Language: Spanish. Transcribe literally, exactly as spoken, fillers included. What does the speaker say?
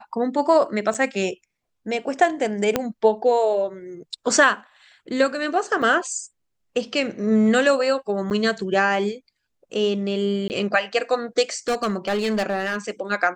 como un poco me pasa que me cuesta entender un poco, mm, o sea, lo que me pasa más es que no lo veo como muy natural en el, en cualquier contexto, como que alguien de la nada se ponga a